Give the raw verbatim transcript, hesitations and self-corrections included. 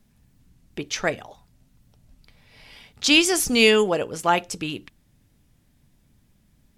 betrayal. Jesus knew what it was like to be